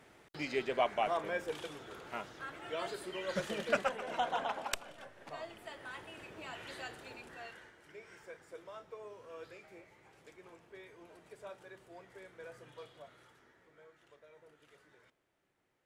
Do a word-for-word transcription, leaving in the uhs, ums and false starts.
दीजिए जब आप बात हाँ, मैं सेंटर में हाँ यहाँ से शुरू होगा। कल सलमान नहीं दिखे आपके साथ स्क्रीनिंग पर? नहीं, सलमान तो नहीं थे, लेकिन उन पे उनके साथ मेरे फ़ोन पे मेरा संपर्क था, तो मैं उनको बता रहा था मुझे कैसी लगी।